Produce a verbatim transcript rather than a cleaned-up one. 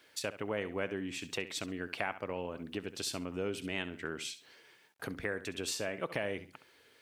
stepped away, whether you should take some of your capital and give it to some of those managers compared to just saying, okay,